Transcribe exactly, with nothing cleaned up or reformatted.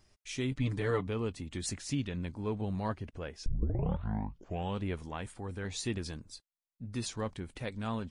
shaping their ability to succeed in the global marketplace. Quality of life for their citizens. Disruptive technology.